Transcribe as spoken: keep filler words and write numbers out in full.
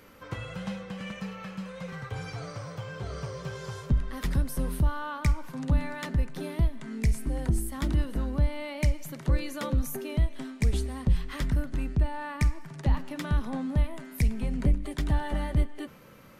I've come so far from where I began. Miss the sound of the waves, the breeze on the skin. Wish that I could be back, back in my homeland, singing da da da da da.